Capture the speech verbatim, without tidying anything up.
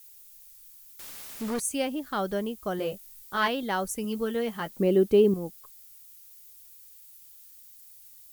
Gucci আহি সাউদনীক কলে I লাও ছিঙিবলৈ হাত মেলোঁতেই মোক